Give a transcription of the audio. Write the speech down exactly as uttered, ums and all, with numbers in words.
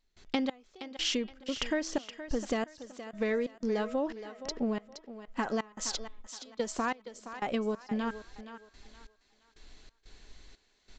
And I think she proved herself possessed at very level when at last she decided that it was not.